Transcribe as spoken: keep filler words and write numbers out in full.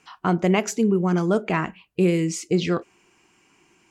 Um, the next thing we want to look at is, is your